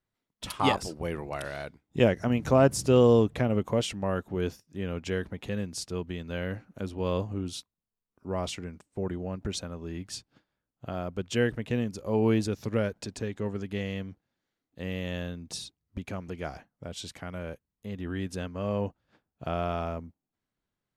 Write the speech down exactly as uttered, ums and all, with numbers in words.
top yes. waiver wire ad. Yeah, I mean, Clyde's still kind of a question mark with, you know, Jerick McKinnon still being there as well, who's rostered in forty-one percent of leagues. Uh, but Jerick McKinnon's always a threat to take over the game and become the guy. That's just kind of Andy Reid's M O. Um,